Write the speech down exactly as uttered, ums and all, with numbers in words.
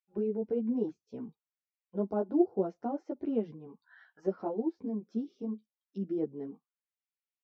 бы его предместьем, но по духу остался прежним, захолустным, тихим и бедным.